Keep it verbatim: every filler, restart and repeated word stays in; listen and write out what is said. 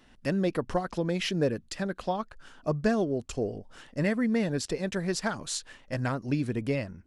Then make a proclamation that at ten o'clock a bell will toll, and every man is to enter his house, and not leave it again.